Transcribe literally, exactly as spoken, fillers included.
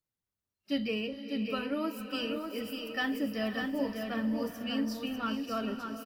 Today, Burroughs Cave is considered a hoax by most mainstream archaeologists.